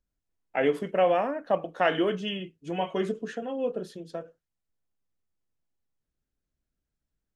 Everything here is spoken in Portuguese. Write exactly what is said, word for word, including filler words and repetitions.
Aí eu fui pra lá, acabou, calhou de, de uma coisa puxando a outra, assim, sabe?